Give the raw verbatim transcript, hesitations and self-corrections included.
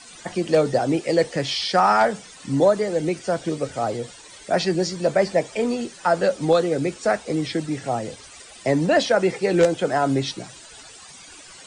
Ela kashar modeh v'miktzah tu v'chayev. Rashi says this is the base like any other modeh or miktzah, and he should be chayev. And this Rabbi Chiya learns from our Mishnah.